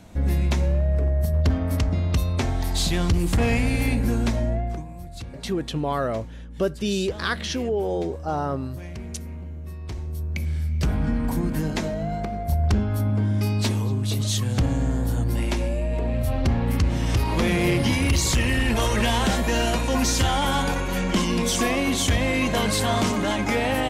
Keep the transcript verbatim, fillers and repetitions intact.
To it tomorrow, but the actual um